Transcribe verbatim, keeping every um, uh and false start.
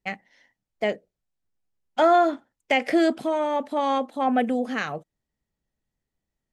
เงี้ยแต่เออแต่คือพอพอพอมาดูข่าว